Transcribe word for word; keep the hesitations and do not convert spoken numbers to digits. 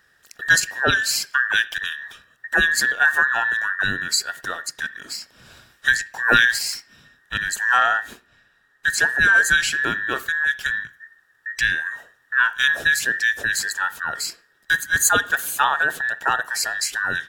This place I make it brings an overwhelming awareness of God's goodness, His grace, and His love. It's a realization that nothing we can do not increase or decrease His love for us. It's, it's like the father from the prodigal son story.